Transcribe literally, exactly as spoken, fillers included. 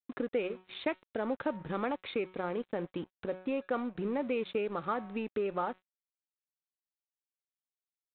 कृते षट् प्रमुखभ्रमणक्षेत्राणि सन्ति, प्रत्येकं भिन्नदेशे महाद्वीपे वा